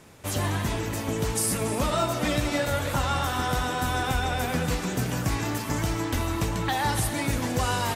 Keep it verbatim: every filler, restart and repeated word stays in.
So open your heart. Ask me why.